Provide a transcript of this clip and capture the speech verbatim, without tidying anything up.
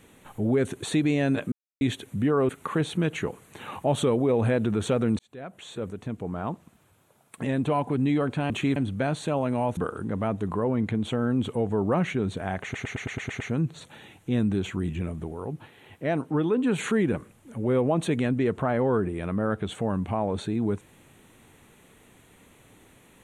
with C B N East Bureau's Chris Mitchell. Also, we'll head to the southern steps of the Temple Mount and talk with New York Times Chief's best-selling author about the growing concerns over Russia's actions in this region of the world. And religious freedom will once again be a priority in America's foreign policy, with